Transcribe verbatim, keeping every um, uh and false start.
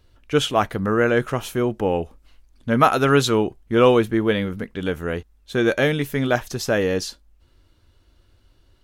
just like a Murillo Crossfield ball. No matter the result, you'll always be winning with McDelivery. So the only thing left to say is...